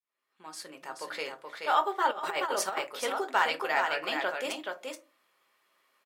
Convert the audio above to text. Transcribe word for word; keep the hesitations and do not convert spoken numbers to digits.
म सुनिता पोखरेल र अब पालो भएको छ खेलकुद बारे कुरा गर्ने र त्यस